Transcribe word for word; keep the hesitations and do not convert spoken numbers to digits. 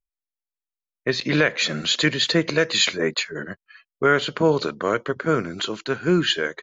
His elections to the state legislature were supported by proponents of the Husak